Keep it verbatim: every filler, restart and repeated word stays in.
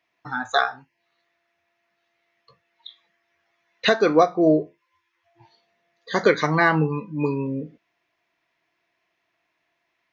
มหาศาลถ้าเกิดว่ากูถ้าเกิดครั้งหน้ามึงมึง